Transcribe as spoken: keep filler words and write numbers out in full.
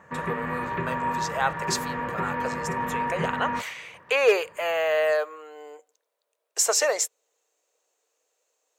sappiamo My Movies e Artex Film, che è una casa di distribuzione italiana, e ehm, stasera in